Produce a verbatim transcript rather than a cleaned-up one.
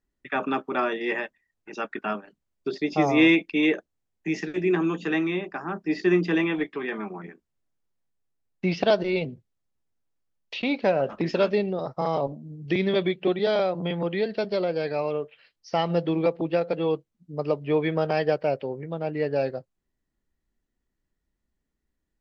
एक अपना पूरा ये है, हिसाब किताब है। दूसरी चीज हाँ। ये कि तीसरे दिन हम लोग चलेंगे कहाँ, तीसरे दिन चलेंगे विक्टोरिया मेमोरियल। तीसरा दिन ठीक है। हाँ तीसरा तीसरा दिन। दिन हाँ, दिन में विक्टोरिया मेमोरियल चल चला जाएगा और शाम में दुर्गा पूजा का जो मतलब जो भी मनाया जाता है तो वो भी मना लिया जाएगा।